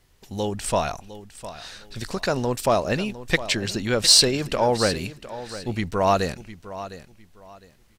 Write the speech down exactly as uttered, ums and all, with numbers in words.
Load file. Load file. So if you click on load file, any pictures that you have saved already will be brought in.